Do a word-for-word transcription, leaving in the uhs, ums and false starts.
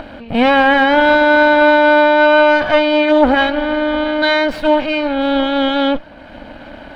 يا أيها الناس إن